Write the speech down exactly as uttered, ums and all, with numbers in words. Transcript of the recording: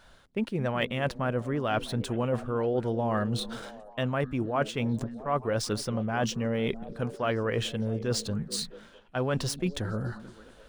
thinking that my aunt might have relapsed into one of her old alarms and might be watching the progress of some imaginary conflagration in the distance. I went to speak to her.